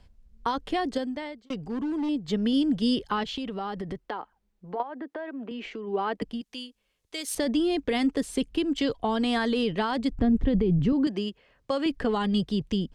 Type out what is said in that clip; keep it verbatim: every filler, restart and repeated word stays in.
आखेआ जंदा ऐ जे गुरु ने जमीन गी आशीर्वाद दित्ता, बौद्ध धर्म दी शुरुआत कीती ते सदियें परैंत्त सिक्किम च औने आह्‌ले राजतंत्र दे जुग दी भविक्खवाणी कीती।